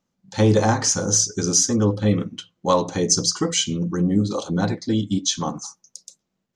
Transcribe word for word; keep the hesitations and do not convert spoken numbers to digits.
Paid access is a single payment, while paid subscription renews automatically each month.